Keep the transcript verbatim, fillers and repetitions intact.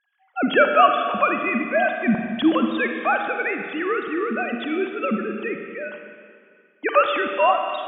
Jeff Phelps, my buddy Jamie Baskin. two one six, five seven eight, zero zero nine two is the number to take. Uh, give us your thoughts.